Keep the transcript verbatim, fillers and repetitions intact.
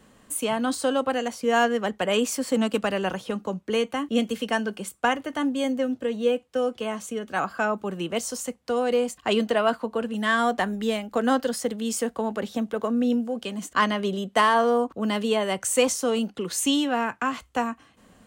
no solo para la ciudad de Valparaíso, sino que para la región completa, identificando que es parte también de un proyecto que ha sido trabajado por diversos sectores. Hay un trabajo coordinado también con otros servicios, como por ejemplo con Minbu, quienes han habilitado una vía de acceso inclusiva hasta